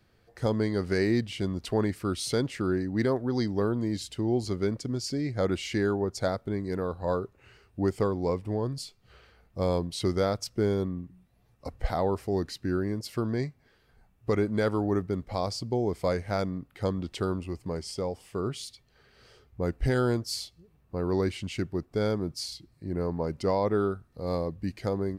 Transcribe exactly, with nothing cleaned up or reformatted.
coming of age in the twenty-first century, we don't really learn these tools of intimacy, how to share what's happening in our heart with our loved ones. Um, so that's been a powerful experience for me, but it never would have been possible if I hadn't come to terms with myself first. My parents, my relationship with them, it's, you know, my daughter uh, becoming